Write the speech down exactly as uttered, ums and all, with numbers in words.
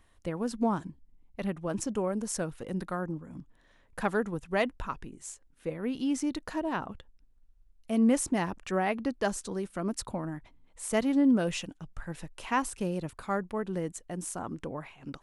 There was one. It had once adorned the sofa in the garden room, covered with red poppies, very easy to cut out. And Miss Mapp dragged it dustily from its corner, setting in motion a perfect cascade of cardboard lids and some door handles.